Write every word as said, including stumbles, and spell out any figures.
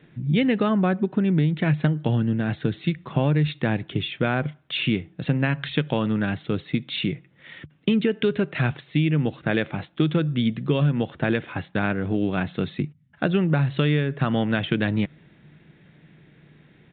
یه نگاه هم باید بکنیم به این که اصلا قانون اساسی کارش در کشور چیه، اصلا نقش قانون اساسی چیه. اینجا دو تا تفسیر مختلف هست، دو تا دیدگاه مختلف هست در حقوق اساسی، از اون بحثای تمام نشدنی.